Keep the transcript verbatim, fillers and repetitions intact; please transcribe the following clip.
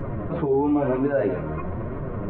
Subo más rápido de ahí.